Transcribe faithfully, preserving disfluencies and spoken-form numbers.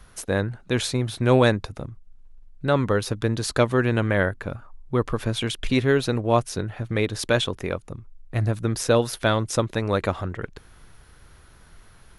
Then, there seems no end to them. Numbers have been discovered in America, where Professors Peters and Watson have made a specialty of them, and have themselves found something like a hundred.